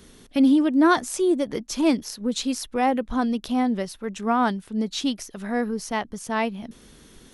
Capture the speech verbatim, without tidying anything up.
and he would not see that the tints which he spread upon the canvas were drawn from the cheeks of her who sat beside him.